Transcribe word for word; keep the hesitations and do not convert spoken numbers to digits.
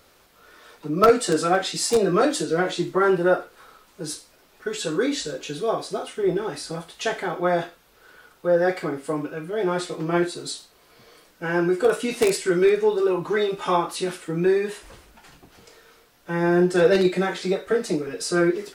The motors, I've actually seen the motors are actually branded up as Prusa Research as well, so that's really nice. So I'll have to check out where where they're coming from, but they're very nice little motors. And we've got a few things to remove, all the little green parts you have to remove, and uh, then you can actually get printing with it. So it's